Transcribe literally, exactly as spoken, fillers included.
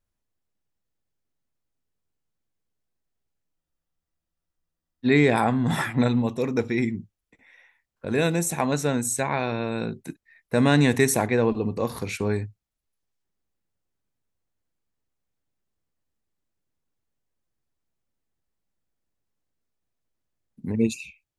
ليه يا عم؟ احنا المطار ده فين؟ خلينا نصحى مثلا الساعة ت- تمانية تسعة كده، ولا متأخر شوية؟ ماشي.